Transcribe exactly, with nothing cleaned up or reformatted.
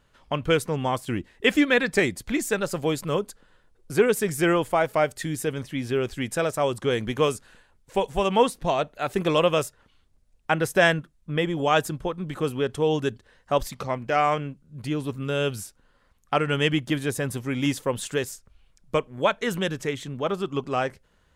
on personal mastery. If you meditate, please send us a voice note, zero six zero, five five two, seven three zero three. Tell us how it's going, because for, for the most part, I think a lot of us understand maybe why it's important, because we're told it helps you calm down, deals with nerves. I don't know, maybe it gives you a sense of release from stress. But what is meditation? What does it look like?